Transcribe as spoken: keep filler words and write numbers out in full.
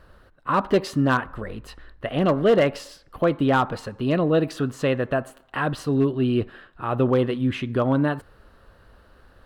Optics, not great. The analytics, quite the opposite. The analytics would say that that's absolutely uh, the way that you should go in that.